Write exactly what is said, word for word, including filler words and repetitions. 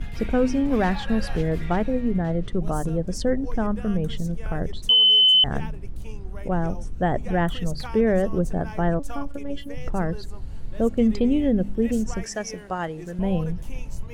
Supposing a rational spirit vitally united to a body of a certain conformation of parts, and, whilst that rational spirit with that vital conformation of parts, though continued in a fleeting successive body, remain,